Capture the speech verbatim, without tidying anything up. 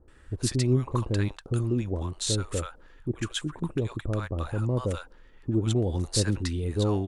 The sitting room contained only one sofa, which was frequently occupied by her mother, who was more than seventy years old.